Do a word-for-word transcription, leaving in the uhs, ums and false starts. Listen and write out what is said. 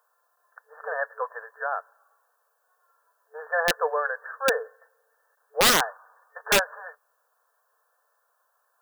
He's going to have to go get a job. He's going to have to learn a trade. Why? Because he's